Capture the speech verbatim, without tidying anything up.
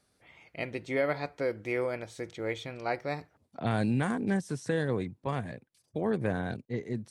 And did you ever have to deal in a situation like that? Uh, not necessarily, but for that, it, it's